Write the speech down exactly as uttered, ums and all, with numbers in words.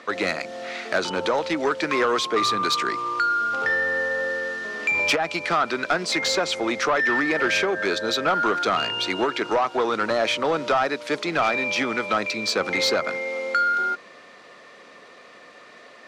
gang. As an adult, he worked in the aerospace industry. Jackie Condon unsuccessfully tried to re-enter show business a number of times. He worked at Rockwell International and died at fifty-nine in June of nineteen seventy-seven.